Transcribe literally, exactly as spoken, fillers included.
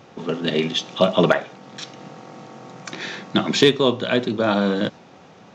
over de hele, allebei. Nou, om cirkel op de uitdrukbare